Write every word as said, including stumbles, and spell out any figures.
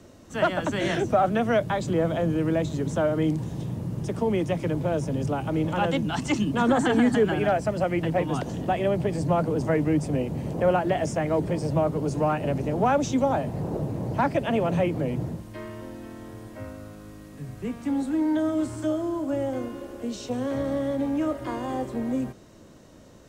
So, yeah, so, yes. But I've never actually ever ended a relationship, so, I mean, to call me a decadent person is like, I mean... I, I didn't, I didn't. No, I'm not saying you do, but, you know, like, sometimes I read the papers, like, you know, when Princess Margaret was very rude to me, there were, like, letters saying, oh, Princess Margaret was right and everything. Why was she right? How can anyone hate me? The victims we know so well, they shine in your eyes when they...